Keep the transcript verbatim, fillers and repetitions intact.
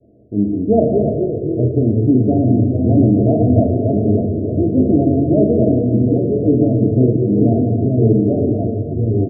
Yeah, yeah, yeah. I think he's down one on the left side. This is one on the right side. This is one on the right side.